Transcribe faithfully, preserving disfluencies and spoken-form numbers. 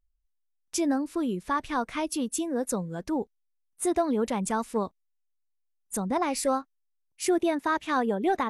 智能赋予发票开具金额总额度，自动流转交付。总的来说，数电发票有六大